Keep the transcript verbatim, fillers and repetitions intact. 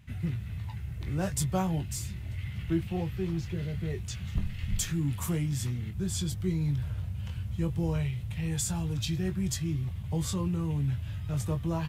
let's bounce before things get a bit too crazy. This has been your boy, KSology W T, also known as the Black